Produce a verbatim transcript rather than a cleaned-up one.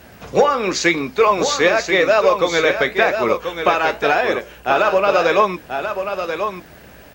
Juan Cintrón Juan se ha Cintrón quedado con el espectáculo con el para espectáculo, traer a la abonada de Londres.